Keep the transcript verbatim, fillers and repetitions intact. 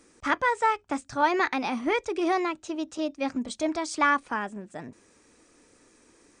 Papa sagt, dass Träume eine erhöhte Gehirnaktivität während bestimmter Schlafphasen sind.